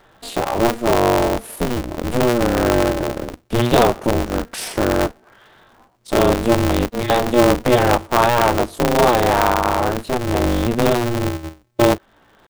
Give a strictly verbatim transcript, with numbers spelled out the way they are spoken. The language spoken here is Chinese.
小的时候父母就是比较重视吃，就就每天就是变着花样的做呀，而且每一顿